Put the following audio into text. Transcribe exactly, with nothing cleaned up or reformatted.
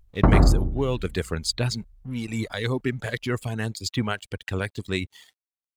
It makes a world of difference. Doesn't really, I hope, impact your finances too much, but collectively,